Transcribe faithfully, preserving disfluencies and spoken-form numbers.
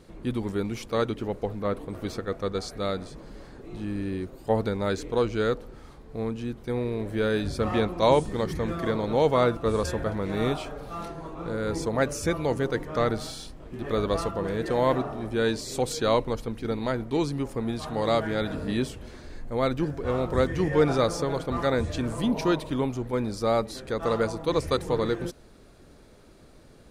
e do governo do estado. Eu tive a oportunidade, quando fui secretário das cidades, de coordenar esse projeto, onde tem um viés ambiental, porque nós estamos criando uma nova área de preservação permanente. É, são mais de cento e noventa hectares de preservação permanente. É uma obra de viés social, porque nós estamos tirando mais de doze mil famílias que moravam em área de risco. É, uma área de, é um projeto de urbanização, nós estamos garantindo vinte e oito quilômetros urbanizados que atravessam toda a cidade de Fortaleza.